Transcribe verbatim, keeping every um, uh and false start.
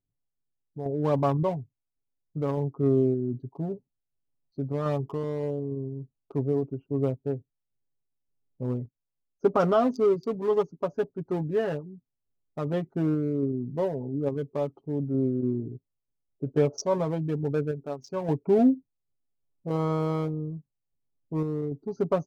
bon, ou abandon. Donc, euh, du coup, je dois encore trouver autre chose à faire. Oui. Cependant, ce, ce boulot ça se passait plutôt bien. Avec, euh, bon, il n'y avait pas trop de, de personnes avec des mauvaises intentions autour. Euh, euh, tout se passait